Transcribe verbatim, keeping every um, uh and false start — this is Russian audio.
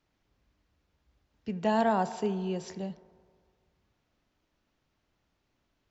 пидарасы если